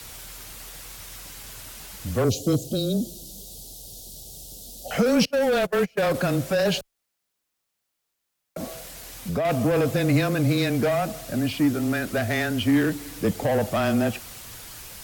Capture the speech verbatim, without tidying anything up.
Verse fifteen, whosoever shall confess God dwelleth in him and he in God. And you see the, the hands here that qualify in that.